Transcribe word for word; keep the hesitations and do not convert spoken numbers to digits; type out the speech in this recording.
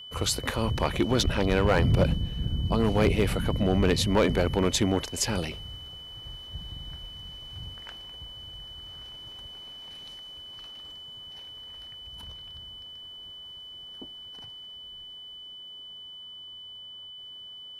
across the car park. It wasn't hanging around, but I'm going to wait here for a couple more minutes. We might even be able to one or two more to the tally.